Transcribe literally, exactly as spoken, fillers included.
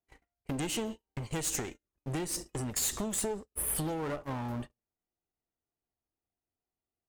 Condition and history. This is an exclusive Florida-owned